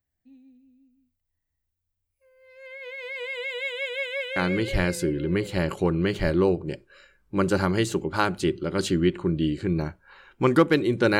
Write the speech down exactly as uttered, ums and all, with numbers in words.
การไม่แคร์สื่อหรือไม่แคร์คนไม่แคร์โลกเนี่ยมันจะทำให้สุขภาพจิตแล้วก็ชีวิตคุณดีขึ้นนะมันก็เป็น international